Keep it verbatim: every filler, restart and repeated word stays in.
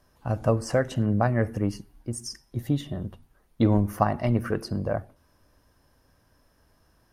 Although searching in binary trees is efficient, you won't find any fruits in there.